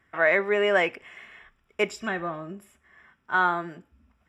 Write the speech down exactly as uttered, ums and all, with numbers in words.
It really, like, itched my bones. Um,